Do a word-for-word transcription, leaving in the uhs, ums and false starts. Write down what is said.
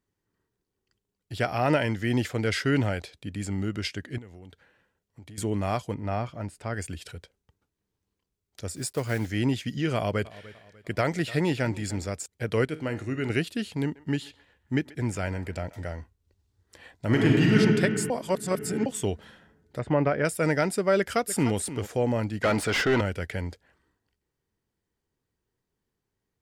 Ich erahne ein wenig von der Schönheit, die diesem Möbelstück innewohnt und die so nach und nach ans Tageslicht tritt. Das ist doch ein wenig wie Ihre Arbeit. Gedanklich hänge ich an diesem Satz. Er deutet mein Grübeln richtig, nimmt mich mit in seinen Gedankengang. Na, mit den biblischen Texten ist es auch so, dass man da erst eine ganze Weile kratzen muss, bevor man die ganze Schönheit erkennt.